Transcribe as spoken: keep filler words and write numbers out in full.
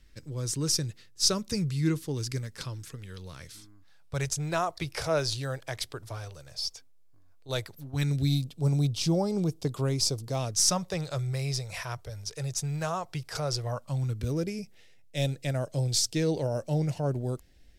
It was, listen, something beautiful is going to come from your life, but it's not because you're an expert violinist. Like when we when we join with the grace of God, something amazing happens, and it's not because of our own ability and, and our own skill or our own hard work.